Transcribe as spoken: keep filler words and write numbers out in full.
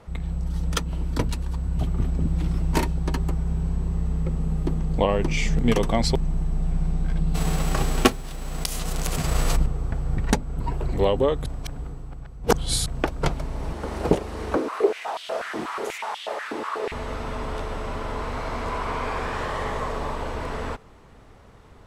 Large middle console. Glove box.